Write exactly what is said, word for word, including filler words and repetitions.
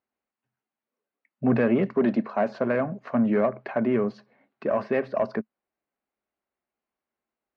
Moderiert wurde die Preisverleihung von Jörg Thaddeus, der auch selbst ausgezeichnet